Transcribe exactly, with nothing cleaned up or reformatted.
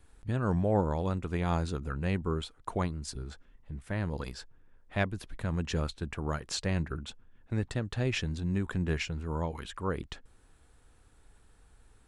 Men are moral under the eyes of their neighbors, acquaintances, and families. Habits become adjusted to right standards, and the temptations in new conditions are always great.